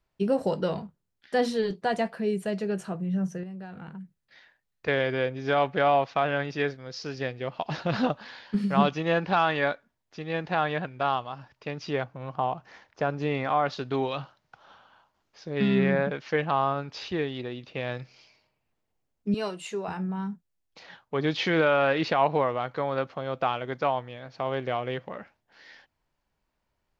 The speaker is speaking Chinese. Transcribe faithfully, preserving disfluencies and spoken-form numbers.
一个活动，但是大家可以在这个草坪上随便干嘛。对对，你只要不要发生一些什么事件就好。然后今天太阳也，今天太阳也很大嘛，天气也很好，将近二十度，所以嗯，非常惬意的一天。你有去玩吗？我就去了一小会儿吧，跟我的朋友打了个照面，稍微聊了一会儿。